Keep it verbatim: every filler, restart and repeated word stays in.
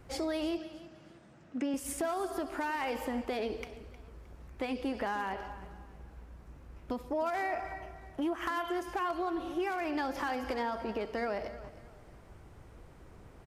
Actually be so surprised and think, thank you, God. Before you have this problem, He already knows how He's going to help you get through it.